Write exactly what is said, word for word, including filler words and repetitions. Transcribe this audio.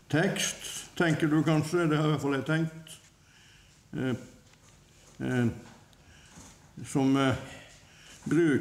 Tekst, tenker du kanskje, det har i hvert fall jeg tenkt, eh, eh, som eh, bruk